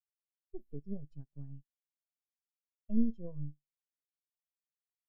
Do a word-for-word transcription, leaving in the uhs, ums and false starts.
the video Jugway. Enjoy.